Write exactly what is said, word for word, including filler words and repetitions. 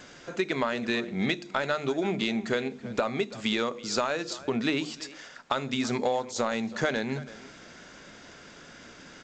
die Gemeinde miteinander umgehen können, damit wir Salz und Licht an diesem Ort sein können.